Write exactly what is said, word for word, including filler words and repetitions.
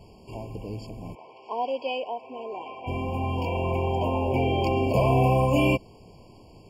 all the days of my life. All the day of my life.